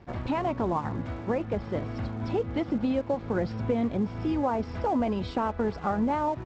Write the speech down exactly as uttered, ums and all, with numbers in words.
Panic alarm, brake assist. Take this vehicle for a spin and see why so many shoppers are now